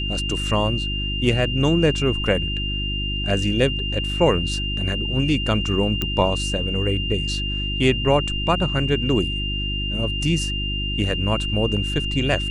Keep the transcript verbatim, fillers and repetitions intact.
As to Franz, he had no letter of credit, as he lived at Florence and had only come to Rome to pass seven or eight days. He had brought but a hundred louis, and of these he had not more than fifty left.